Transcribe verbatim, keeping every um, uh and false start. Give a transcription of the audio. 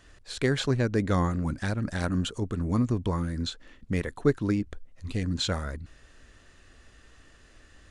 Scarcely had they gone when Adam Adams opened one of the blinds, made a quick leap, and came inside.